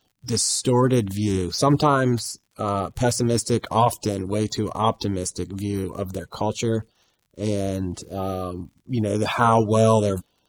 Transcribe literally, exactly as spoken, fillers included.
distorted view, sometimes uh, pessimistic, often way too optimistic view of their culture and, um, you know, the, how well they're